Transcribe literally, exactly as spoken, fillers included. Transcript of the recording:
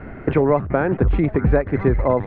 Nigel Rothband, the Chief Executive of